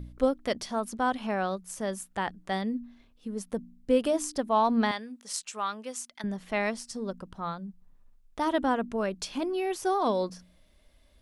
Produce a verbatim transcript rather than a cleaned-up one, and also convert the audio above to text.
book that tells about Harold says that then he was the biggest of all men, the strongest and the fairest to look upon. That about a boy ten years old.